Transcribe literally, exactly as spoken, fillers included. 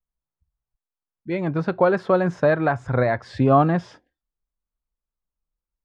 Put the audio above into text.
Bien, entonces, ¿cuáles suelen ser las reacciones